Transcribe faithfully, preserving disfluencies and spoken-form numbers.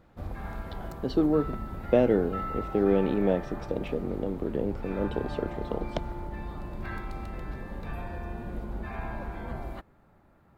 This would work better if there were an Emacs extension that numbered incremental search results.